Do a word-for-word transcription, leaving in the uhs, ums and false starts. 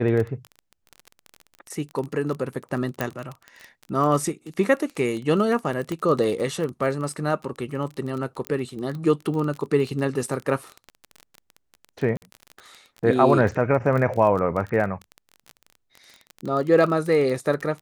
¿Qué te decir? Sí, comprendo perfectamente, Álvaro. No, sí, fíjate que yo no era fanático de Age of Empires más que nada porque yo no tenía una copia original. Yo tuve una copia original de StarCraft. Sí. Eh, y... Ah, bueno, StarCraft también he jugado, lo que pasa es que ya no. No, yo era más de StarCraft